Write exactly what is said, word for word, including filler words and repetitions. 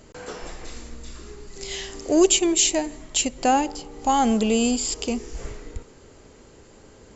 учимся читать по английски